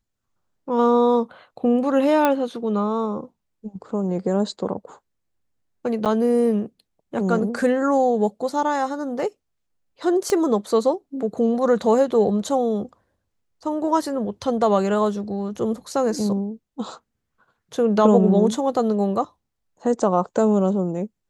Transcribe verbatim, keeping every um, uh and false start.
아, 공부를 해야 할 사주구나. 음, 그런 얘기를 하시더라고. 아니, 나는 약간 음, 글로 먹고 살아야 하는데, 현침은 없어서, 뭐 공부를 더 해도 엄청 성공하지는 못한다, 막 이래가지고 좀 속상했어. 음, 지금 나보고 그런 멍청하다는 건가? 살짝 악담을 하셨네.